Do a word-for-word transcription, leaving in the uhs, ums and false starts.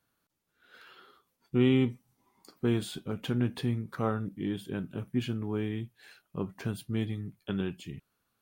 Three-phase alternating current is an efficient way of transmitting energy.